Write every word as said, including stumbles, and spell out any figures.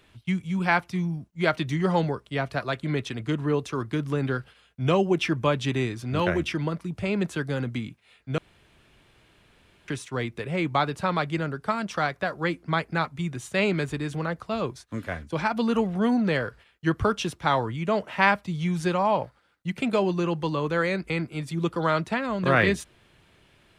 You you have to you have to do your homework. You have to, like you mentioned, a good realtor, a good lender. Know what your budget is. Know okay. what your monthly payments are going to be. Know interest rate that, hey, by the time I get under contract, that rate might not be the same as it is when I close. Okay. So have a little room there. Your purchase power, you don't have to use it all. You can go a little below there, and, and as you look around town, there right. is